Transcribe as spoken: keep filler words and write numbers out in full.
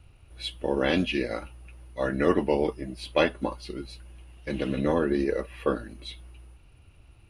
Sporangia are notable in spike mosses and a minority of ferns.